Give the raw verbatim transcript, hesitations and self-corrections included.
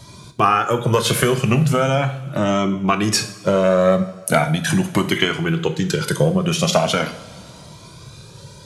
Maar ook omdat ze veel genoemd werden, uh, maar niet, uh, ja, niet genoeg punten kregen om in de top tien terecht te komen. Dus dan staan ze er.